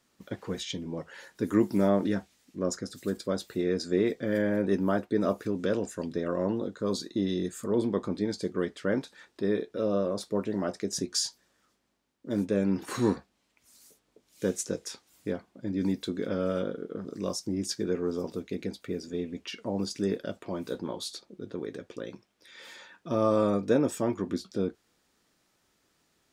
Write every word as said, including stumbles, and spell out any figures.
a question anymore. The group now, yeah, Lask has to play twice P S V, and it might be an uphill battle from there on, because if Rosenborg continues the great trend, the uh, Sporting might get six. And then, phew, that's that. Yeah, and you need to, uh, Lask needs to get a result against P S V, which honestly a point at most, the way they're playing. Uh, then a fun group is the